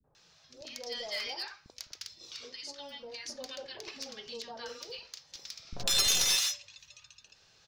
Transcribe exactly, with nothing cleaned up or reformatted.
ये जल जाएगा, तो इसको मैं गैस को बंद करके इसमें नीचे उतारूंगी।